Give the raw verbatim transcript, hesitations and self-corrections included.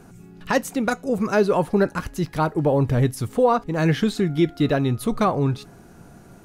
Heizt den Backofen also auf hundertachtzig Grad Ober- und Unterhitze vor. In eine Schüssel gebt ihr dann den Zucker und